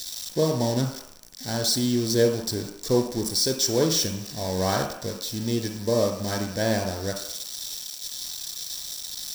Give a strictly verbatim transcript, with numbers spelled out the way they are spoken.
Well, Mona, I see you was able to cope with the situation all right, but you needed Bug mighty bad, I reckon.